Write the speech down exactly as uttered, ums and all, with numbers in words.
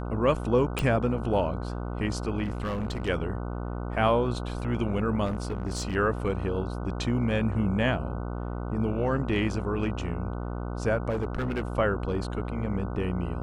A rough log cabin of logs, hastily thrown together, housed through the winter months of the Sierra foothills the two men who now, in the warm days of early June, sat by the primitive fireplace cooking a midday meal.